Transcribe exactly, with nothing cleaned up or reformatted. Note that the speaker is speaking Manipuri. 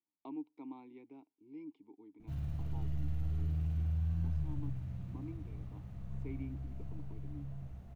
ꯑꯃꯨꯛ ꯇꯥꯃꯥꯂꯤꯌꯥꯗ ꯂꯦꯡꯈꯤꯕ ꯑꯣꯏꯕꯅ ꯑꯐꯥꯎꯕ ꯃꯁꯥꯃꯛ ꯃꯃꯤꯡ ꯂꯩꯔꯕ ꯁꯩꯔꯦꯡ ꯏꯕ ꯑꯃ ꯑꯣꯏꯔꯝꯃꯤ꯫